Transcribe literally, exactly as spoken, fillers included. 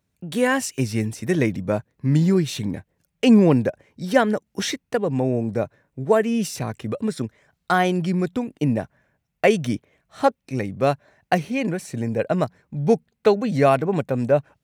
gas ꯑꯦꯖꯦꯟꯁꯤꯗ ꯂꯩꯔꯤꯕ ꯃꯤꯑꯣꯏꯁꯤꯡꯅ ꯑꯩꯉꯣꯟꯗ ꯌꯥꯝꯅ ꯎꯁꯤꯠꯇꯕ ꯃꯑꯣꯡꯗ ꯋꯥꯔꯤ ꯁꯥꯈꯤꯕ ꯑꯃꯁꯨꯡ ꯑꯥꯏꯟꯒꯤ ꯃꯇꯨꯡ ꯏꯟꯅ ꯑꯩꯒꯤ ꯍꯛ ꯂꯩꯕ ꯑꯍꯦꯟꯕ ꯁꯤꯂꯤꯟꯗꯔ ꯑꯃ ꯕꯨꯛ ꯇꯧꯕ ꯌꯥꯗꯕ ꯃꯇꯝꯗ